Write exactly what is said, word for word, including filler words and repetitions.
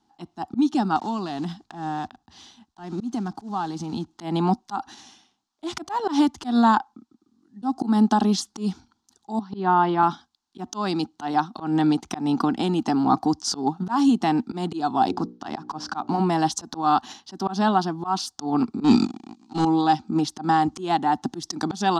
että mikä mä olen ää, tai miten mä kuvailisin itteeni, mutta ehkä tällä hetkellä dokumentaristi, ohjaaja ja toimittaja on ne, mitkä niin kuin eniten mua kutsuu. Vähiten mediavaikuttaja, koska mun mielestä se tuo, se tuo sellaisen vastuun mulle, mistä mä en tiedä, että pystynkö mä sellaista